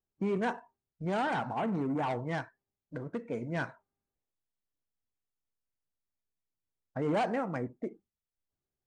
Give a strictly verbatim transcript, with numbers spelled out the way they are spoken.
chiên á, nhớ là bỏ nhiều dầu nha, đừng tiết kiệm nha. Tại vì á, nếu mà mày